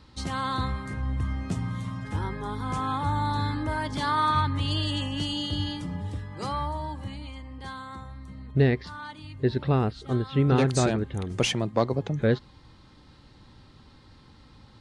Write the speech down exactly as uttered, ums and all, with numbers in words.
Next is a class on the Srimad Bhagavatam. По Шримад Бхагаватам. First